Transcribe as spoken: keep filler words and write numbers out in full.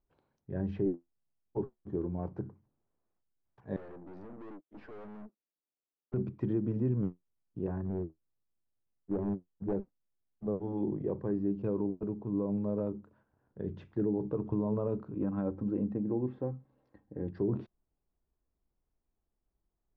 Yani şey korkuyorum artık. E, bizim bir iş olanı bitirebilir mi? Yani yani yakında bu yapay zeka robotları kullanılarak, e, çipli robotlar kullanılarak yani hayatımıza entegre olursa e, çoğu